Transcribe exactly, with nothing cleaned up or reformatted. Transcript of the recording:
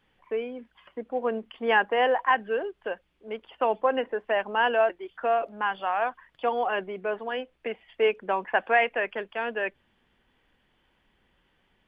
c'est pour une clientèle adulte, mais qui ne sont pas nécessairement là, des cas majeurs, qui ont euh, des besoins spécifiques. Donc, ça peut être quelqu'un de